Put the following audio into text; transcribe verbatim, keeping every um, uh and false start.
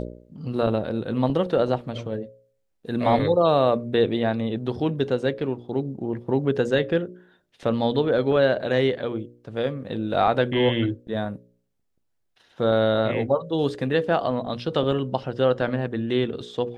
لا لا، ال- المنظرة بتبقى زحمة شوية. اه. المعمورة ب... يعني الدخول بتذاكر والخروج والخروج بتذاكر. فالموضوع بيبقى جوه رايق قوي، انت فاهم القعدة جوه امم. يعني. ف امم. وبرضه اسكندرية فيها أن- أنشطة غير البحر، تقدر تعملها بالليل الصبح.